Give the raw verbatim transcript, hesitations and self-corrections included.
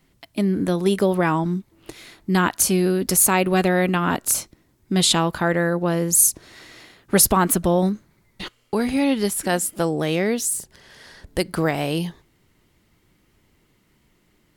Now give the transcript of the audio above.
in the legal realm, not to decide whether or not Michelle Carter was responsible. We're here to discuss the layers, the gray,